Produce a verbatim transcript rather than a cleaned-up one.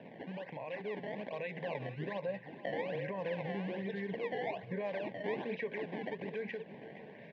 Bakma, arayı doğru devam et, arayı bir daha alma. Yürü araya, yürü araya, yürü yürü yürü yürü. Yürü araya, dön köpeği, dön köpeği, dön köpeği.